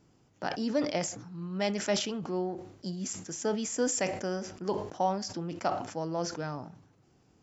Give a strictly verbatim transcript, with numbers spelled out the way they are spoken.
But even as manufacturing growth eased, the services sector looked poised to make up for lost ground